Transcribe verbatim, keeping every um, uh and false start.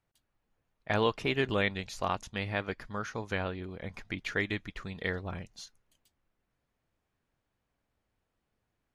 Allocated landing slots may have a commercial value and can be traded between airlines.